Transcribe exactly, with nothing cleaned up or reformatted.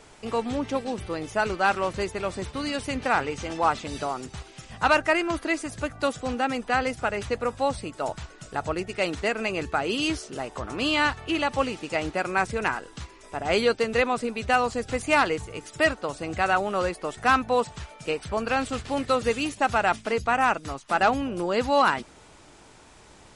Tengo mucho gusto en saludarlos desde los estudios centrales en Washington. Abarcaremos tres aspectos fundamentales para este propósito: la política interna en el país, la economía y la política internacional. Para ello tendremos invitados especiales, expertos en cada uno de estos campos, que expondrán sus puntos de vista para prepararnos para un nuevo año.